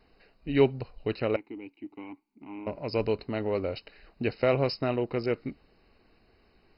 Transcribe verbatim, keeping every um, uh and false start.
jobb, hogyha lekövetjük a, a, az adott megoldást. Ugye a felhasználók azért